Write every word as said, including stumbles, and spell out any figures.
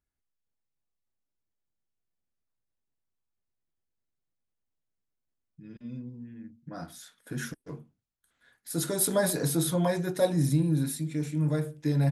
Hum, massa, fechou. Essas coisas são mais, essas são mais detalhezinhos, assim, que eu acho que não vai ter, né?